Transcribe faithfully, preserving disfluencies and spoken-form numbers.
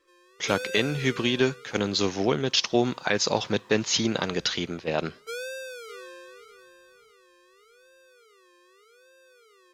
Plug-in-Hybride können sowohl mit Strom als auch mit Benzin angetrieben werden.